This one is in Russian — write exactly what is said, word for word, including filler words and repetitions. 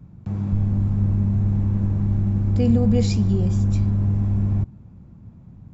ты любишь есть